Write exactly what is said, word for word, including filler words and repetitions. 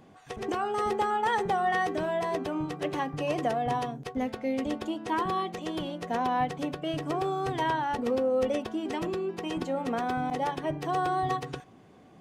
दौड़ा दौड़ा दौड़ा दौड़ा दुम उठा के दौड़ा, लकड़ी की काठी काठी पे घोड़ा, घोड़े की दम पे जो मारा हथौड़ा।